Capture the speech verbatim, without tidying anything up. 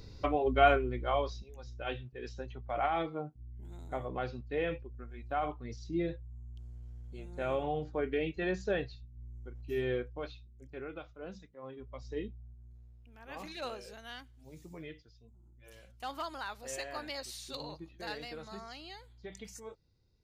Estava um lugar legal, assim, uma cidade interessante, eu parava, uhum. ficava mais um tempo, aproveitava, conhecia. Então, foi bem interessante, porque, poxa, o interior da França, que é onde eu passei... Maravilhoso, nossa, é né? Muito bonito, assim. É, então, vamos lá, você é, começou da Alemanha... O que que,